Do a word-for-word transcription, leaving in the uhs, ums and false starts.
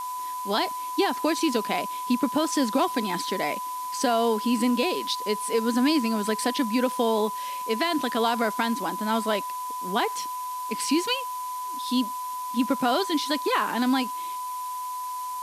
What? Yeah, of course he's okay. He proposed to his girlfriend yesterday. So he's engaged. It's It was amazing. It was like such a beautiful event. Like a lot of our friends went. And I was like, what? Excuse me? He he proposed? And she's like, yeah. And I'm like,